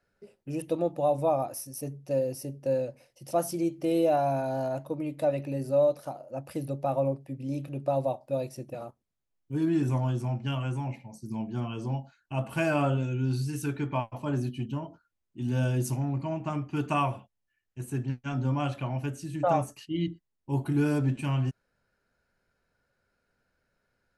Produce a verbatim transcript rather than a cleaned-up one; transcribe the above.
justement pour avoir c- cette, euh, cette, euh, cette facilité à communiquer avec les autres, à- la prise de parole en public, ne pas avoir peur, et cetera. Oui, oui, ils ont, ils ont bien raison, je pense, ils ont bien raison. Après, euh, le, le souci, c'est que parfois, les étudiants, ils, euh, ils se rendent compte un peu tard. Et c'est bien dommage, car en fait, si tu Ah, t'inscris au club et tu invites